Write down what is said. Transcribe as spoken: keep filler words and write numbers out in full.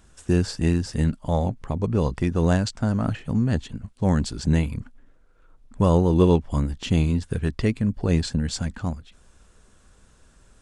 This is, in all probability, the last time I shall mention Florence's name. Dwell a little upon the change that had taken place in her psychology.